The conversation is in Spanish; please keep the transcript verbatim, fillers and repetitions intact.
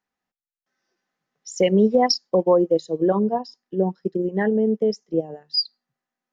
Semillas ovoides-oblongas, longitudinalmente estriadas.